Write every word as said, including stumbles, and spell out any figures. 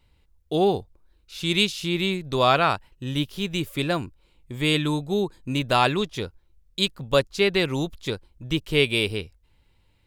ओह् श्री श्री द्वारा लिखी दी फिल्म वेलुगु नीदालु च इक बच्चे दे रूप च दिक्खे गे हे।